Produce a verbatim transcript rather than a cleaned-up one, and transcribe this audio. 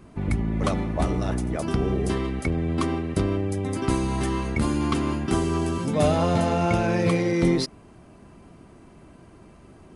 Berapa lah nyambung. Bye.